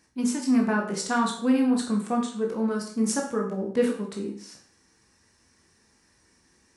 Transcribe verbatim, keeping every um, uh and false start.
In setting about this task, William was confronted with almost insuperable difficulties.